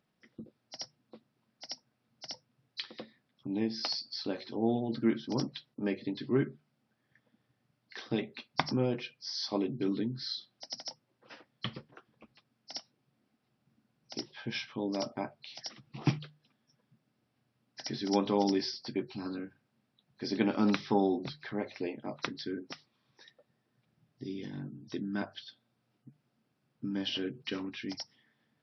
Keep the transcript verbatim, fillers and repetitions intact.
From this, select all the groups we want, make it into group, click merge solid buildings, push pull that back because we want all this to be planar, because they're going to unfold correctly up into the, um, the mapped measured geometry.